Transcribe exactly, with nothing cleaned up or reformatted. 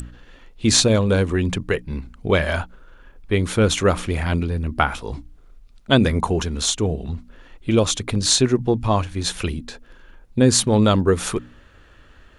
he sailed over into Britain, where, being first roughly handled in a battle, and then caught in a storm, he lost a considerable part of his fleet, no small number of foot